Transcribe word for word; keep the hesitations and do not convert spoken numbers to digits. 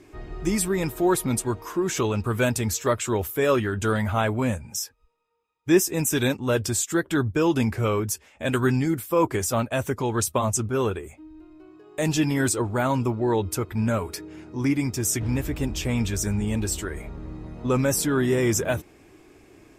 These reinforcements were crucial in preventing structural failure during high winds. This incident led to stricter building codes and a renewed focus on ethical responsibility. Engineers around the world took note, leading to significant changes in the industry. Le Mesurier's